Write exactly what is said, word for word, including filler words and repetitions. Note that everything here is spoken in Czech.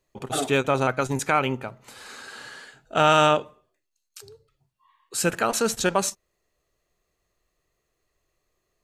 prostě ano. Ta zákaznická linka. Uh, setkal ses třeba s